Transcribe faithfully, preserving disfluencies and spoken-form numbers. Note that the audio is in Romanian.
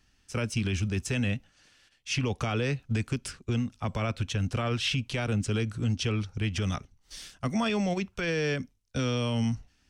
administrațiile județene și locale decât în aparatul central și chiar, înțeleg, în cel regional. Acum eu mă uit pe uh,